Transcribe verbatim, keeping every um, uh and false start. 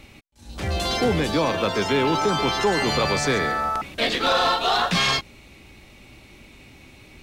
O melhor da T V o tempo todo pra você. Rede Globo.